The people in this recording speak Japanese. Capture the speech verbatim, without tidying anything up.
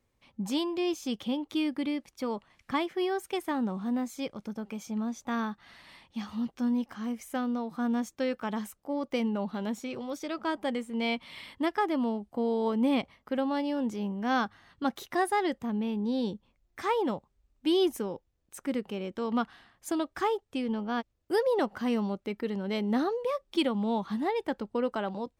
人類史研究グループ長海部陽介さんのお話お届けしました。いや本当に海部さんのお話というかラスコーテンのお話面白かったですね。中でもこうねクロマニヨン人が、まあ、着飾るために貝のビーズを作るけれど、まあ、その貝っていうのが海の貝を持ってくるので何百キロも離れたところから持っ